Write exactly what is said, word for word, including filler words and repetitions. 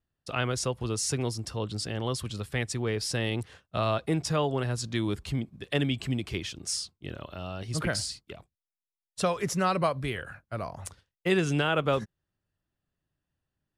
So I myself was a signals intelligence analyst, which is a fancy way of saying uh, intel when it has to do with commu enemy communications. You know, uh, he speaks, okay. yeah. So it's not about beer at all. It is not about